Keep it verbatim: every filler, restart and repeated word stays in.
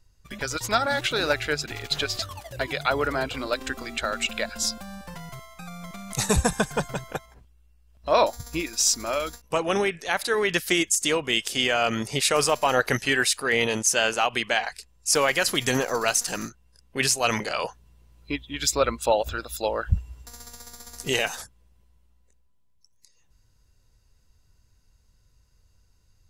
Because it's not actually electricity, it's just, I, get, I would imagine, electrically charged gas. Oh, he is smug. But when we, after we defeat Steelbeak, he um he shows up on our computer screen and says, "I'll be back." So I guess we didn't arrest him. We just let him go. You, you just let him fall through the floor. Yeah.